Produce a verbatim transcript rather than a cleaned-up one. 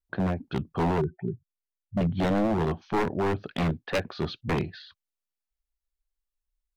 connected politically, beginning with a Fort Worth and Texas base.